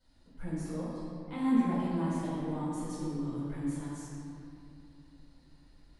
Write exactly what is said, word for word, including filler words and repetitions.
Prince looked and recognized at once his beloved princess.